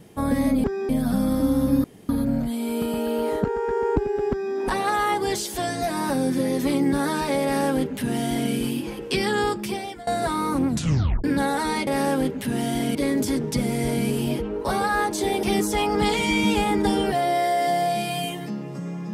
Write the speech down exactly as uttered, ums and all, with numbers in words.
when you hold me. I wish for love every night, I would pray. You came along tonight, I would pray. And today, watching, kissing me in the